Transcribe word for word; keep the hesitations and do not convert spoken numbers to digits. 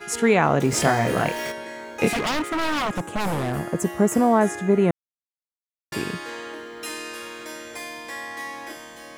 It's a reality star I like. If you answer me with a cameo, it's a personalized video.